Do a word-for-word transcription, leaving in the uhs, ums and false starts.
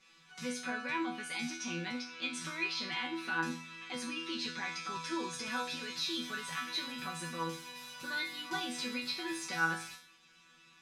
This program offers entertainment, inspiration, and fun, as we feature practical tools to help you achieve what is actually possible. Learn new ways to reach for the stars.